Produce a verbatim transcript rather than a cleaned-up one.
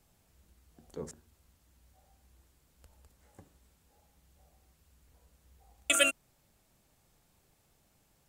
Tuh.